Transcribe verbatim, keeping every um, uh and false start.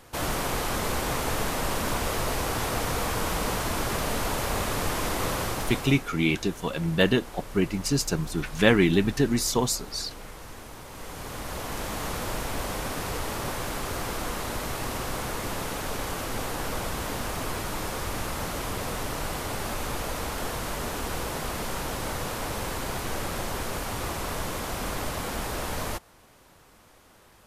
Specifically created for embedded operating systems with very limited resources.